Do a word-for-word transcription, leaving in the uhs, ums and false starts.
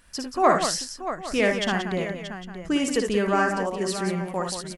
Of course, Pierre chimed in, pleased at the arrival of his reinforcement.